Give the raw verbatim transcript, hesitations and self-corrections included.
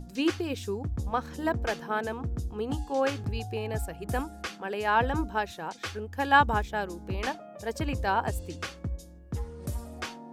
द्वीपेषु मह्ल प्रधानं मिनिकोय् द्वीपेन सहितं मलयाळं भाषा शृङ्खला भाषारूपेण प्रचलिता अस्ति।